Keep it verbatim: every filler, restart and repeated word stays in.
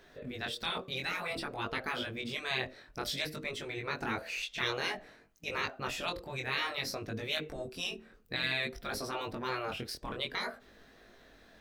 Widać to? Idea ujęcia była taka, że widzimy na trzydziestu pięciu milimetrach ścianę i na, na środku idealnie są te dwie półki, yy, które są zamontowane na naszych spornikach.